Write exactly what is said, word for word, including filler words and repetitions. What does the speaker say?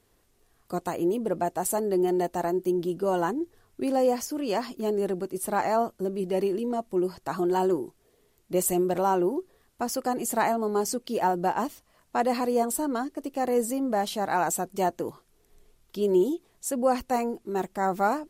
Kota ini berbatasan dengan dataran tinggi Golan, wilayah Suriah yang direbut Israel lebih dari lima puluh tahun lalu. Desember lalu, pasukan Israel memasuki Al-Ba'ath pada hari yang sama ketika rezim Bashar al-Assad jatuh. Kini, sebuah tank Merkava